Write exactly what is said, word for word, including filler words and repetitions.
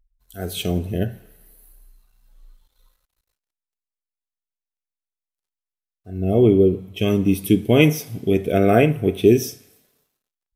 as shown here. And now we will join these two points with a line which is